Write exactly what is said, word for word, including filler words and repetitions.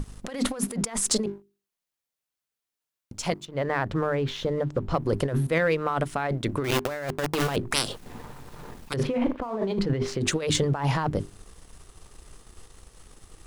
but it was the destiny, attention and admiration of the public in a very modified degree wherever he might be. Monsieur had fallen into this situation by habit.